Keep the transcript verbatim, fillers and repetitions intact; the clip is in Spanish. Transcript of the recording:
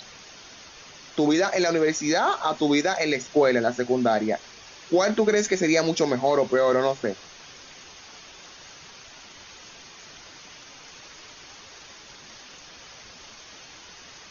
tu vida en la universidad a tu vida en la escuela, en la secundaria. ¿Cuál tú crees que sería mucho mejor o peor, o no sé?